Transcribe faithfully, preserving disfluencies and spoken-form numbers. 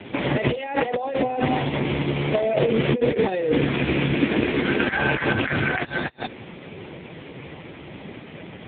Verkehr der Läufer äh, uns mitgeteilt.